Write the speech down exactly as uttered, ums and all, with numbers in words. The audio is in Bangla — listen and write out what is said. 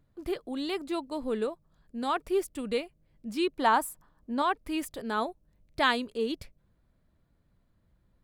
মধ্যে উল্লেখযোগ্য হল north east today, G plus, north east নাউ, টাইম এইট।